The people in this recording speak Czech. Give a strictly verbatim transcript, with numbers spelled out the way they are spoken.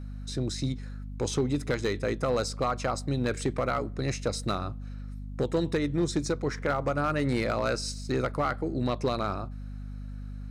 si musí posoudit každý. Tady ta lesklá část mi nepřipadá úplně šťastná. Po tom týdnu sice poškrábaná není, ale je taková jako umatlaná.